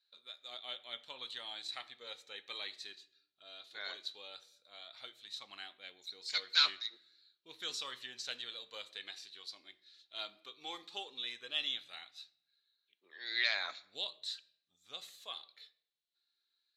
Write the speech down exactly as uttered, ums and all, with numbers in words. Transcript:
I, I apologise. Happy birthday, belated, uh, for yeah. what it's worth. Uh, hopefully someone out there will feel sorry for you. We'll feel sorry for you and send you a little birthday message or something. Um, but more importantly than any of that, yeah. what the fuck